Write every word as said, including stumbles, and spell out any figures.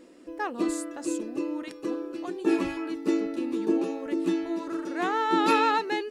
Talosta suuri, kun on juhlittukin juuri, hurraa!